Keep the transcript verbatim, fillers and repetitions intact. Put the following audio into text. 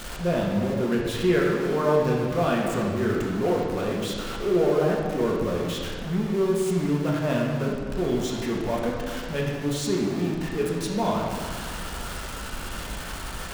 Then, whether it's here or on the drive from here to your place, or at your place, you will feel the hand that pulls at your pocket, and you will see if it's marked.